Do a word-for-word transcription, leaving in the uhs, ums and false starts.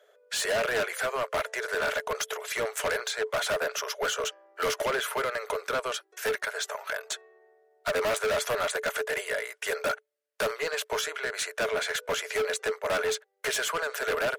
se ha realizado a partir de la reconstrucción forense basada en sus huesos, los cuales fueron encontrados cerca de Stonehenge. Además de las zonas de cafetería y tienda, también es posible visitar las exposiciones temporales que se suelen celebrar